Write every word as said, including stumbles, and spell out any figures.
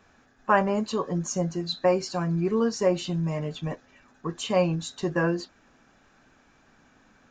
Financial incentives based on utilization management were changed to those